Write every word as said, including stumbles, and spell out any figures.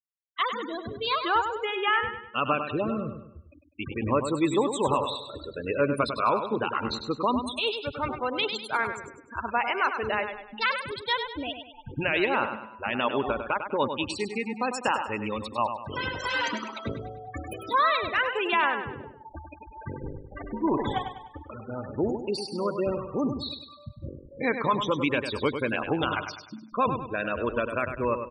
Also dürfen wir? Dürfen wir, ja? Aber klar. Ich bin heute sowieso zu Hause. Also wenn ihr irgendwas braucht oder Angst bekommt. Ich bekomme vor nichts Angst. Aber Emma vielleicht. Ganz bestimmt nicht. Naja, kleiner roter Traktor und ich sind jedenfalls da, wenn ihr uns braucht. Toll! Danke, Jan. Gut. Aber wo ist nur der Hund? Er kommt schon wieder zurück, wenn er Hunger hat. Komm, kleiner roter Traktor.